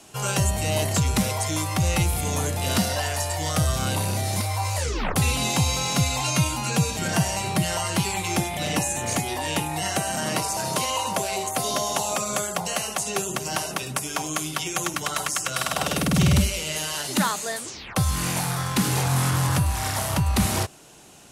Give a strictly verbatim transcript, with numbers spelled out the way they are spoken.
Price that you had to pay for the last one. Feeling good right now, your new place is really nice. I can't wait for that to happen to you once again. Problem.